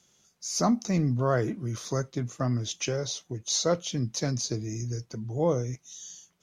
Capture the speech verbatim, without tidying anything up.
Something bright reflected from his chest with such intensity that the boy